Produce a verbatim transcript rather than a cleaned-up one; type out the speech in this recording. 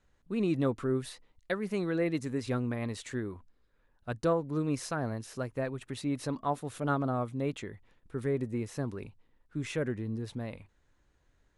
We need no proofs. Everything related to this young man is true. A dull, gloomy silence, like that which precedes some awful phenomena of nature, pervaded the assembly, who shuddered in dismay.